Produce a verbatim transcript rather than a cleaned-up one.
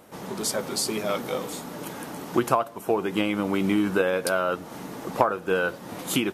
we'll just have to see how it goes. We talked before the game, and we knew that uh, part of the key to